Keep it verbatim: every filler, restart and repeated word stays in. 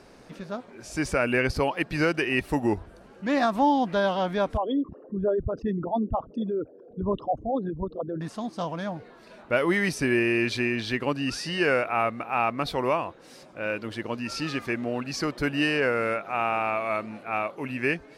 Il fait ça ? C'est ça, les restaurants Épisode et Fogo. Mais avant d'arriver à Paris, vous avez passé une grande partie de, de votre enfance et de votre adolescence à Orléans. Bah oui, oui, c'est, j'ai, j'ai grandi ici euh, à, à Main-sur-Loire. Euh, donc j'ai grandi ici, j'ai fait mon lycée hôtelier euh, à, à, à Olivet.